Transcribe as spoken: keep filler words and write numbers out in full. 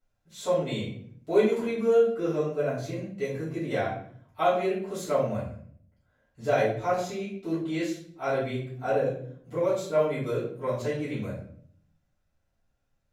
समनि बयनिख्रुइबो गोहोम गोनांसिन देंखोगिरिया आमिर खुस्रावमोन, जाय फार्सि, तुर्किश, आरबिक आरो ब्रज रावनिबो रनसायगिरिमोन।